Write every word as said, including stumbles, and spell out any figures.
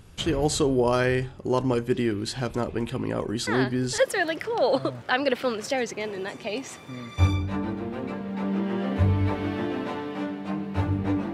Actually, also why a lot of my videos have not been coming out recently, huh, because... That's really cool! I'm gonna film the stairs again in that case. Mm.